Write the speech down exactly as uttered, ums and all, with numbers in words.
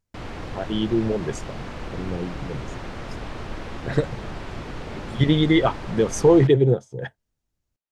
足りるもんですか？足りないもんですか？ギリギリ、あ、でもそういうレベルなんですね。